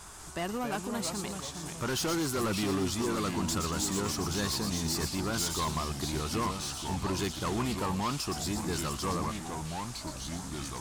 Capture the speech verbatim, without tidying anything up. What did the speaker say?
Pèrdua de coneixement. Per això, des de la biologia de la conservació sorgeixen iniciatives com el Criozoo, un projecte únic al món sorgit des del zoo de